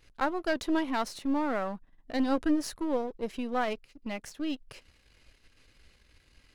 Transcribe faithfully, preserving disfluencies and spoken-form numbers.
I will go to my house tomorrow, and open the school, if you like, next week."